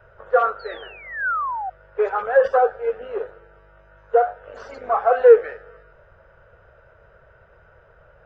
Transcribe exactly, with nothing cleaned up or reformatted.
जानते हैं कि हमेशा के लिए जब किसी मोहल्ले में